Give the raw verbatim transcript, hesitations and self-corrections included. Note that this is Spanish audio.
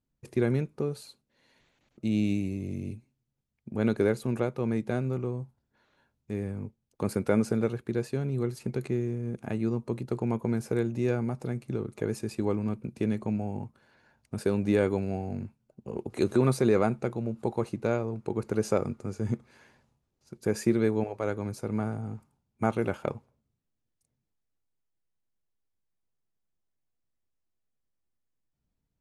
estiramientos y, bueno, quedarse un rato meditándolo, eh, concentrándose en la respiración, igual siento que ayuda un poquito como a comenzar el día más tranquilo, porque a veces igual uno tiene como, no sé, un día como, o que, que uno se levanta como un poco agitado, un poco estresado, entonces se se sirve como para comenzar más, más relajado.